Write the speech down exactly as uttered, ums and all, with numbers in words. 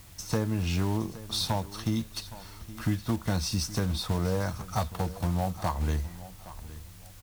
système géocentrique plutôt qu'un système solaire à proprement parler.